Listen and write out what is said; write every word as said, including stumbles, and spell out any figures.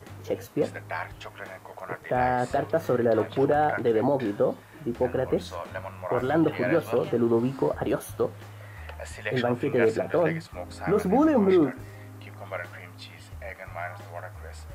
Shakespeare. Esta carta sobre la locura de Demócrito, de Hipócrates, Orlando Furioso, de Ludovico Ariosto, El banquete de Platón, Los Bolingbroke,